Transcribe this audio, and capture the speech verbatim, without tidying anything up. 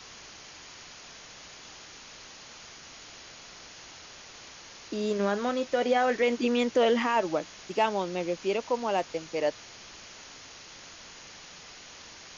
Y no han monitoreado el rendimiento del hardware. Digamos, me refiero como a la temperatura.